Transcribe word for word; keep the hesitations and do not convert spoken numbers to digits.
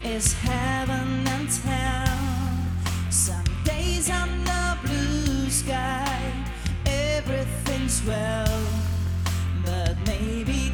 is heaven and hell. Some days under blue sky, everything's well, but maybe